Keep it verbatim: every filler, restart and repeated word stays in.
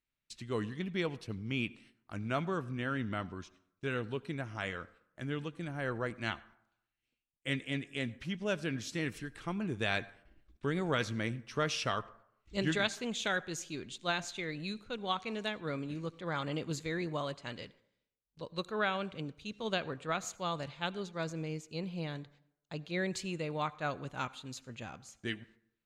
to go. You're going to be able to meet a number of N A R I members that are looking to hire, and they're looking to hire right now. And and and people have to understand, if you're coming to that, bring a resume, dress sharp. And you're, dressing sharp is huge. Last year, you could walk into that room and you looked around, and it was very well attended. Look around, and the people that were dressed well, that had those resumes in hand, I guarantee they walked out with options for jobs. They